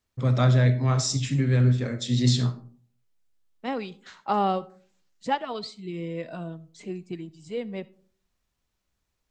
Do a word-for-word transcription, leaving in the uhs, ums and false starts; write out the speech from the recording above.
Partage avec moi si tu devais me faire une suggestion. Ben oui, euh, j'adore aussi les euh, séries télévisées, mais